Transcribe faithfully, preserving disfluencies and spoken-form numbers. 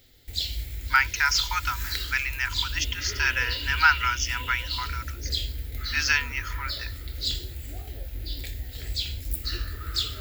من که از خودمه، ولی نه خودش دوست داره نه من راضیم با این حال و روز. بذارین یه خورده